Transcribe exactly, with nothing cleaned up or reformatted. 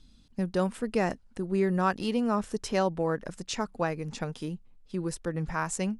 Now don't forget that we are not eating off the tailboard of the chuck wagon, Chunky, he whispered in passing.